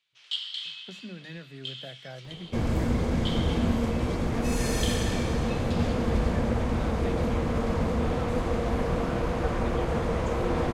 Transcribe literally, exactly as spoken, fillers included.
Listen to an interview with that guy. Maybe.